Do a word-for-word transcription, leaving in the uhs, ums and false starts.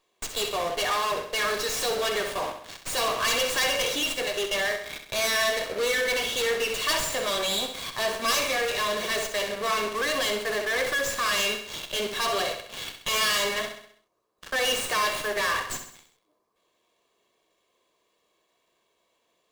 people. They all, they were just so wonderful. So I'm excited that he's going to be there, and we're going to hear the testimony of my very own husband, Ron Brulin, for the very first time in public. And praise God for that.